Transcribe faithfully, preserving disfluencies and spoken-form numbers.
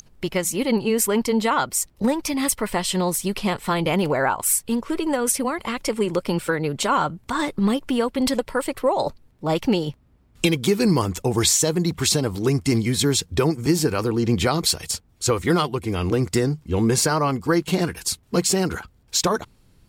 Because you didn't use LinkedIn Jobs. LinkedIn has professionals you can't find anywhere else, including those who aren't actively looking for a new job, but might be open to the perfect role, like me. In a given month, over seventy percent of LinkedIn users don't visit other leading job sites. So if you're not looking on LinkedIn, you'll miss out on great candidates, like Sandra. Start